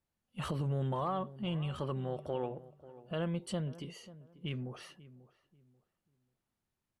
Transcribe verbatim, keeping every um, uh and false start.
Ixdem umɣar ayen yexdem uqeṛṛu, armi d tameddit, yemmut.